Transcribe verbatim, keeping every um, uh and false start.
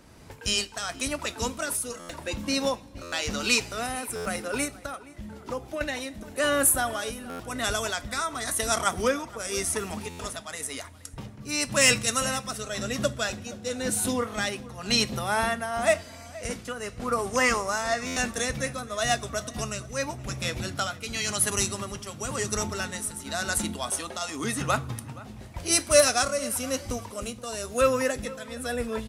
Y el tabaqueño pues compra su respectivo raidolito, ¿eh? Su raidolito. Lo pone ahí en tu casa o ahí lo pone al lado de la cama, ya se agarra juego, pues ahí el mosquito no se aparece ya. Y pues el que no le da para su raidolito, pues aquí tiene su raiconito, ¿ah? No, ¿eh? Hecho de puro huevo, ¿ah? Entre este cuando vaya a comprar tu cono de huevo, pues que el tabaqueño yo no sé por qué come mucho huevo, yo creo que por la necesidad, la situación está difícil, ¿va? Y pues agarra y encines tu conito de huevo, mira que también salen un